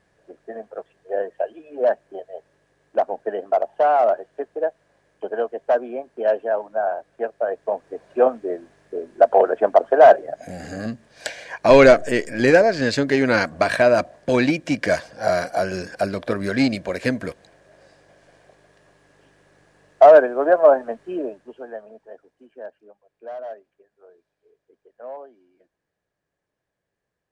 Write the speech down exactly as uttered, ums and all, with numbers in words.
que estén en proximidad de salidas, quienes, las mujeres embarazadas, etcétera. Yo creo que está bien que haya una cierta descongestión de, de la población parcelaria. Uh-huh. Ahora, eh, ¿le da la sensación que hay una bajada política a, al, al doctor Violini, por ejemplo? A ver, el gobierno ha desmentido, incluso la ministra de Justicia ha sido muy clara diciendo de que, de que no, y